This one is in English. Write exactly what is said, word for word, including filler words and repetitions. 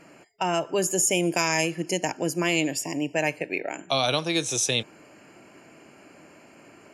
uh, was the same guy who did that, was my understanding, but I could be wrong. Oh, I don't think it's the same.